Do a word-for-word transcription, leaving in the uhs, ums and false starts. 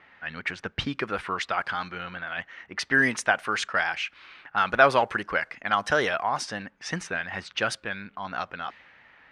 which was the peak of the first dot-com boom, and then I experienced that first crash. Um, but that was all pretty quick. And I'll tell you, Austin, since then, has just been on the up and up.